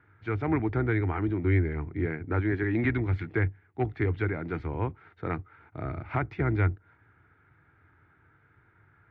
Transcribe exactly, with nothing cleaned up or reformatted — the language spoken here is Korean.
저 쌈을 못한다니까 마음이 좀 놓이네요. 예, 나중에 제가 인계동 갔을 때 꼭 제 옆자리에 앉아서 저랑 아, 하티 한 잔